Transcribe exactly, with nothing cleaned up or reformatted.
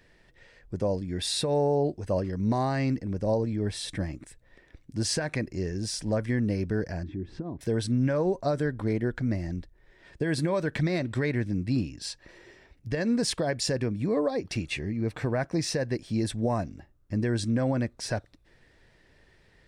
with all your soul, with all your mind, and with all your strength. The second is love your neighbor as yourself. There is no other greater command. There is no other command greater than these. Then the scribe said to him, you are right, teacher. You have correctly said that he is one, and there is no one except